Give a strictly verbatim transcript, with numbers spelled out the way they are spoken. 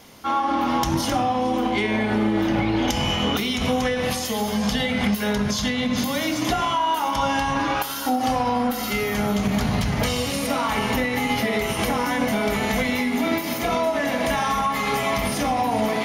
Show you, leave with some dignity, please, darling, won't you? I think it's time that we would go now.